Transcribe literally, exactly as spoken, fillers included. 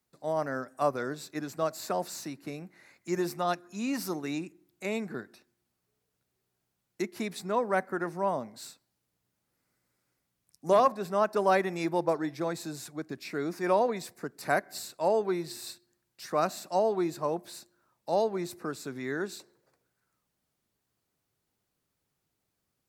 honor others. It is not self-seeking. It is not easily angered. It keeps no record of wrongs. Love does not delight in evil, but rejoices with the truth. It always protects, always trusts, always hopes, always perseveres.